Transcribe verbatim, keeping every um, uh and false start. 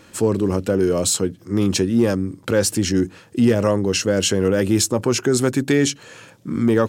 fordulhat elő az, hogy nincs egy ilyen presztízsű, ilyen rangos versenyről egész napos közvetítés, még